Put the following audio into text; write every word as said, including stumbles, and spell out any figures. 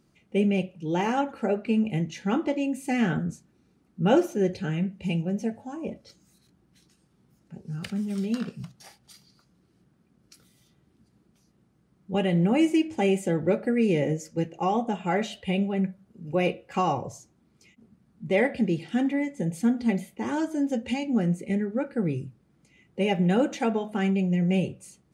They make loud croaking and trumpeting sounds. Most of the time, penguins are quiet, but not when they're mating. What a noisy place a rookery is with all the harsh penguin calls. There can be hundreds and sometimes thousands of penguins in a rookery. They have no trouble finding their mates.